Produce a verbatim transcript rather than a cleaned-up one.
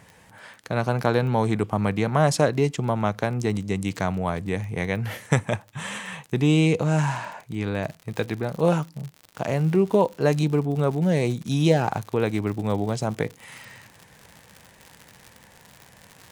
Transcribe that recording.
Karena kan kalian mau hidup sama dia, masa dia cuma makan janji-janji kamu aja, ya kan? Jadi, wah gila. Ntar dibilang, wah Kak Andrew kok lagi berbunga-bunga ya? Iya, aku lagi berbunga-bunga sampai